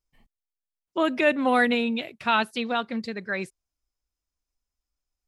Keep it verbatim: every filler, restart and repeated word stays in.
Well, good morning, Costi. Welcome to the Grace